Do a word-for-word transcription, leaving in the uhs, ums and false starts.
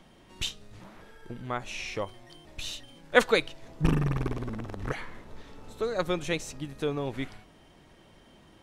Uma shot. Earthquake! Estou gravando já em seguida, então eu não vi